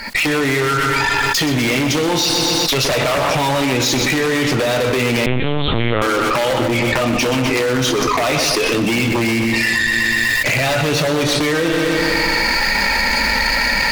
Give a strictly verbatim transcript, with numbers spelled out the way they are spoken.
superior to the angels, just like our calling is superior to that of being angels. We are called to become joint heirs with Christ, if indeed we have His Holy Spirit.